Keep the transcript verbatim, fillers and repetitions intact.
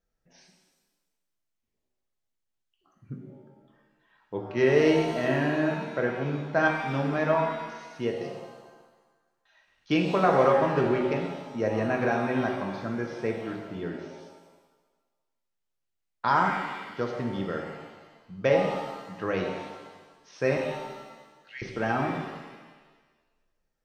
Ok, eh, pregunta número siete. ¿Quién colaboró con The Weeknd y Ariana Grande en la canción de Save Your Tears? A. Justin Bieber. B. Drake. C. Chris Brown.